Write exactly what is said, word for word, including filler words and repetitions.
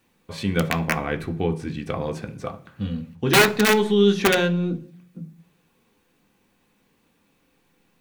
新的方法来突破自己，找到成长。嗯，我觉得跳出舒适圈